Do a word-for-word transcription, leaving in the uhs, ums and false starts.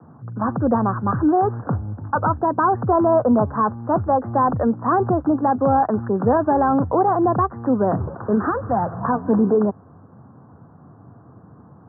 was du danach machen willst? Ob auf der Baustelle, in der Kfz-Werkstatt, im Zahntechniklabor, im Friseursalon oder in der Backstube. Im Handwerk hast du die Dinge